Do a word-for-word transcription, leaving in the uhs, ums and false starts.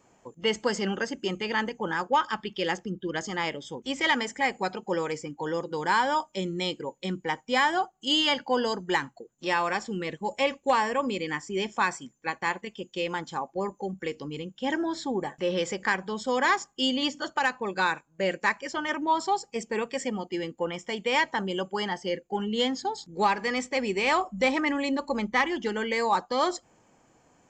Después, en un recipiente grande con agua, apliqué las pinturas en aerosol. Hice la mezcla de cuatro colores, en color dorado, en negro, en plateado y el color blanco. Y ahora sumerjo el cuadro, miren, así de fácil. Tratar de que quede manchado por completo. Miren qué hermosura. Dejé secar dos horas y listos para colgar. ¿Verdad que son hermosos? Espero que se motiven con esta idea. También lo pueden hacer con lienzos. Guarden este video, déjenme un lindo comentario, yo lo leo a todos.